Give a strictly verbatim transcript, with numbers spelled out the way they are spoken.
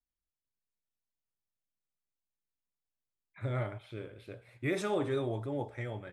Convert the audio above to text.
是是，有些时候我觉得我跟我朋友们